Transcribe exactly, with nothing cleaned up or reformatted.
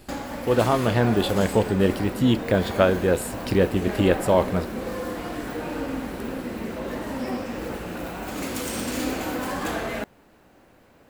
Både han och Hendrich har man ju fått en del kritik, kanske för att deras kreativitet saknas.